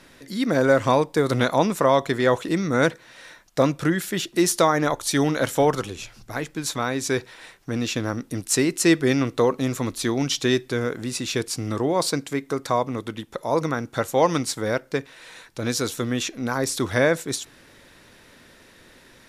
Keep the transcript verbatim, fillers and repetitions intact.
E-Mail erhalte oder eine Anfrage, wie auch immer, dann prüfe ich, ist da eine Aktion erforderlich. Beispielsweise, wenn ich in einem, im C C bin und dort eine Information steht, wie sich jetzt ein R O A S entwickelt haben oder die allgemeinen Performance-Werte, dann ist das für mich nice to have. Ist